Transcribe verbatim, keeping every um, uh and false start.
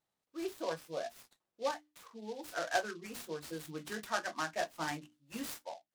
Resource list. What tools or other resources would your target market find useful?